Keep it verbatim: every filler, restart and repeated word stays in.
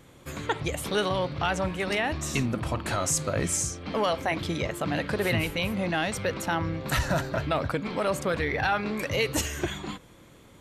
Yes, little Eyes on Gilead. In the podcast space. Well, thank you, yes. I mean, it could have been anything, who knows, but um, no, it couldn't. What else do I do? Um, it...